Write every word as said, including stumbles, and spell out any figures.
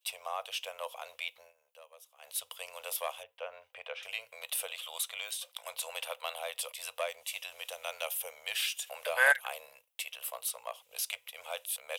thematisch dann auch anbieten, da was reinzubringen. Und das war halt dann Peter Schilling mit völlig losgelöst. Und somit hat man halt diese beiden Titel miteinander vermischt, um da halt einen Titel von zu machen. Es gibt eben halt